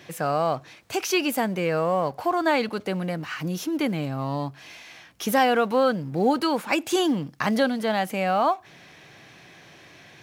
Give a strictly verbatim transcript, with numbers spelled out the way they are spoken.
그래서 택시 기사인데요. 코로나십구 때문에 많이 힘드네요. 기사 여러분 모두 파이팅! 안전운전하세요.